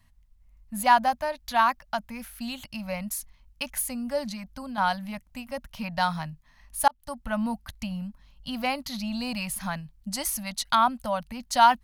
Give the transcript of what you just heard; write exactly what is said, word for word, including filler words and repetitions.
ਜ਼ਿਆਦਾਤਰ ਟਰੈਕ ਅਤੇ field events ਇੱਕ ਸਿੰਗਲ ਜੇਤੂ ਨਾਲ ਵਿਅਕਤੀਗਤ ਖੇਡਾਂ ਹਨ, ਸਭ ਤੋਂ ਪ੍ਰਮੁੱਖ ਟੀਮ ਇਵੈਂਟ ਰੀਲੇਅ ਰੇਸ ਹਨ, ਜਿਸ ਵਿੱਚ ਆਮ ਤੌਰ 'ਤੇ ਚਾਰ